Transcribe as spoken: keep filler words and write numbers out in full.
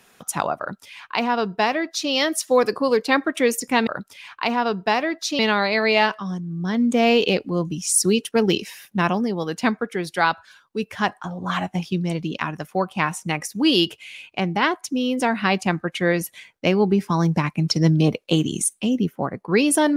However, I have a better chance for the cooler temperatures to come. I have a better chance in our area on Monday. It will be sweet relief. Not only will the temperatures drop, we cut a lot of the humidity out of the forecast next week. And that means our high temperatures, they will be falling back into the mid eighties, eighty-four degrees on